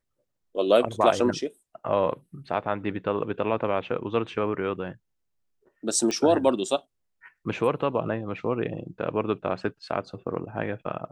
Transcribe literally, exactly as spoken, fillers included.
والله بتطلع اربع شرم ايام. الشيخ؟ اه ساعات عندي بيطلع بيطلعوا تبع ش- وزاره الشباب والرياضه يعني. بس مشوار برضو صح؟ مشوار طبعا، ايوه مشوار يعني، انت برضه بتاع ست ساعات سفر ولا حاجه،